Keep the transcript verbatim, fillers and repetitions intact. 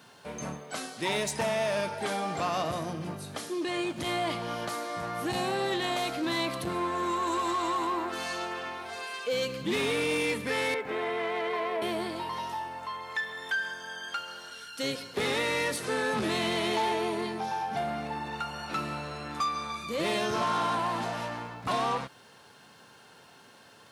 Det sterke band. Bij dit voel ik mij toe. Ik blijf bij dit. Dit is voor mij. De